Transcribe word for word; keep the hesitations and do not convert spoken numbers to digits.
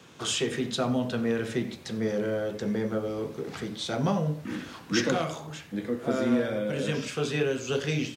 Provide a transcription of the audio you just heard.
Você fez a mão também era feito também também feito à mão, os carros. Uh, por exemplo, fazer os arreios